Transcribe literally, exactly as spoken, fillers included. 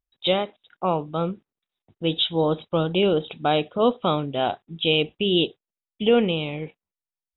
Jazz album, which was produced by co-founder J. P. Plunier.